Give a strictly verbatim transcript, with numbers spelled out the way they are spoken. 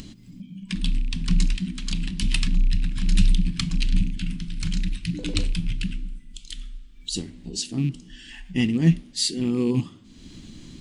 Sorry, that was fun. Anyway, so